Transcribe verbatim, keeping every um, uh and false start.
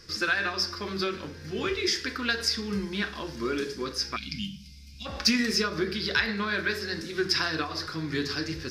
Was dabei rauskommen soll, obwohl die Spekulationen mehr auf World at War zwei liegen. Ob dieses Jahr wirklich ein neuer Resident Evil Teil rauskommen wird, halte ich persönlich